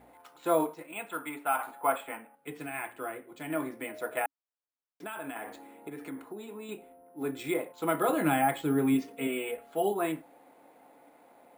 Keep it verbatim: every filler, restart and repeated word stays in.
So, to answer B-Stocks' question, it's an act, right? Which I know he's being sarcastic. It's not an act. It is completely legit. So my brother and I actually released a full-length